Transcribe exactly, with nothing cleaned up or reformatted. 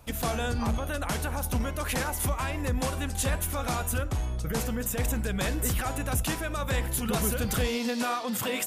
gefallen. Aber dein Alter hast du mir doch erst vor einem Monat im Chat verraten. Wirst du mit sechzehn dement? Ich rate das Kiff immer wegzulassen. Du bist in Tränen nah und frägst